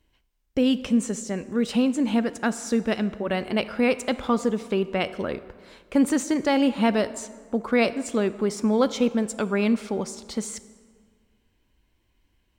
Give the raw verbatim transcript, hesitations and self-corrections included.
Be consistent. Routines and habits are super important, and it creates a positive feedback loop. Consistent daily habits will create this loop where small achievements are reinforced to